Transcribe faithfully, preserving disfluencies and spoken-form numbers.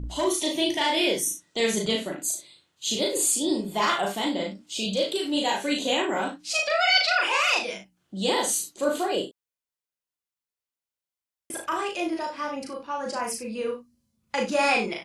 supposed to think that is. There's a difference. She didn't seem that offended. She did give me that free camera. She threw it at your head! Yes, for free. I ended up having to apologize for you. Again.